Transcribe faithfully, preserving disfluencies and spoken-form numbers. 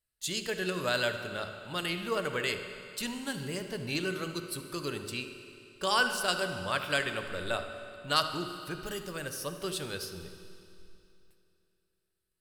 చీకటిలో వేలాడుతున్న మన ఇల్లు అనబడే చిన్న లేత నీలం రంగు చుక్క గురించి కార్ల్ సాగన్ మాట్లాడినప్పుడల్లా నాకు విపరీతమైన సంతోషం వేస్తుంది.